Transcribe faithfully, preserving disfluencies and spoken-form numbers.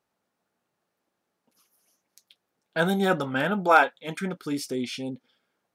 And then you have the Man in Black entering the police station,